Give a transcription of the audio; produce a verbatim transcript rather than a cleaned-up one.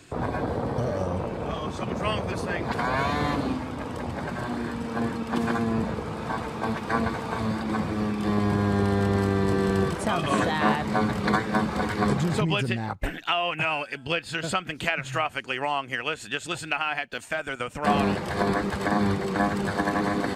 Uh-oh, something's wrong with this thing. It sounds Uh-oh. sad. So Blitz, oh no, Blitz, there's something catastrophically wrong here. Listen, just listen to how I have to feather the throttle.